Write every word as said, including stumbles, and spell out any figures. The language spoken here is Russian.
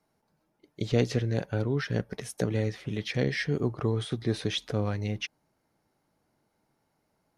Ядерное оружие представляет величайшую угрозу для существования человечества.